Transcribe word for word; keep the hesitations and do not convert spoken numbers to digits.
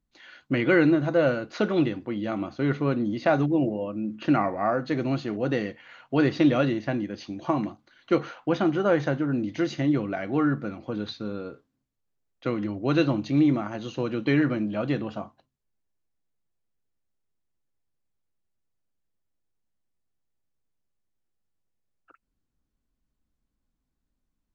每个人呢他的侧重点不一样嘛，所以说你一下子问我嗯去哪儿玩儿这个东西，我得我得先了解一下你的情况嘛。就我想知道一下，就是你之前有来过日本，或者是就有过这种经历吗？还是说就对日本了解多少？